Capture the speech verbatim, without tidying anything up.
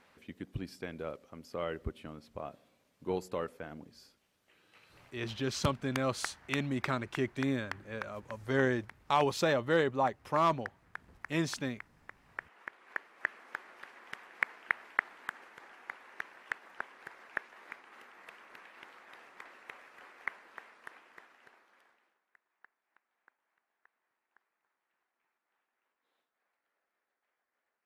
If you could please stand up. I'm sorry to put you on the spot. Gold Star families. It's just something else in me kind of kicked in. A, a very, I would say, a very like primal instinct.